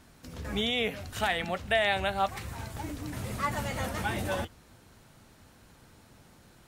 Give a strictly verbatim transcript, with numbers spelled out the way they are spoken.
นี่ไข่มดแดงนะครับ